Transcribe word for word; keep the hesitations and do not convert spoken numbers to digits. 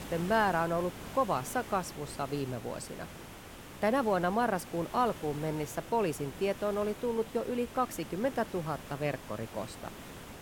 määrä on ollut kovassa kasvussa viime vuosina. Tänä vuonna marraskuun alkuun mennessä poliisin tietoon oli tullut jo yli kaksikymmentätuhatta verkkorikosta.